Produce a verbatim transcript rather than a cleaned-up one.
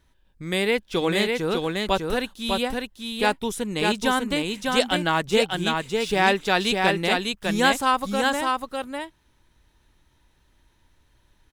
मेरे चौलें च पत्थर की ऐ? क्या तुस नेईं जानदे जे अनाजै गी शैल चाल्ली कन्नै कि'यां साफ करना ऐ?